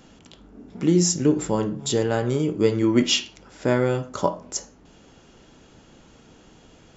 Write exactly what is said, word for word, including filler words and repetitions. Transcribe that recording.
Please Look For Jelani when YOU REACH Farrer Court